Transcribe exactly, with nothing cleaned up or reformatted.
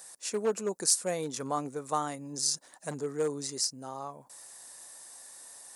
She would look strange among the vines and the roses now.